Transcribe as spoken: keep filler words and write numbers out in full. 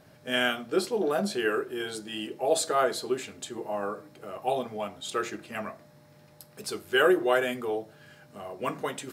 And this little lens here is the all-sky solution to our uh, all-in-one Starshoot camera. It's a very wide-angle uh, one point two